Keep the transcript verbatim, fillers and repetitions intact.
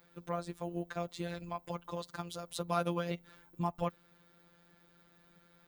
Surprise if I walk out here and my podcast comes up. So by the way, my pod.